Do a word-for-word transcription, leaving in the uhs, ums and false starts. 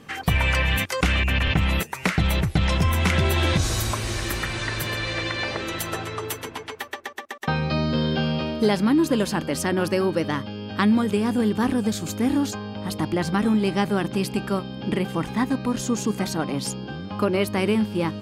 Las manos de los artesanos de Úbeda han moldeado el barro de sus cerros hasta plasmar un legado artístico reforzado por sus sucesores. Con esta herencia,